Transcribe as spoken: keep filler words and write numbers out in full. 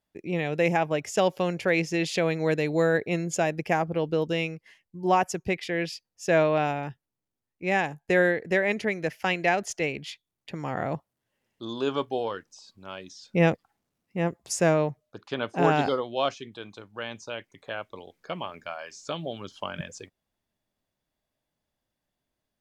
you know, they have, like, cell phone traces showing where they were inside the Capitol building, lots of pictures. So, uh, yeah, they're they're entering the find out stage tomorrow. Liveaboards. Nice. Yep. Yep. So But can afford to uh go to Washington to ransack the Capitol. Come on, guys. Someone was financing.